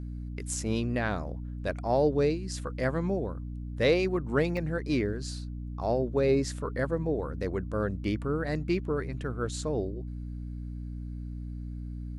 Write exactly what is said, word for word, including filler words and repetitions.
It seemed now that always, forevermore, they would ring in her ears, always, forevermore, they would burn deeper and deeper into her soul,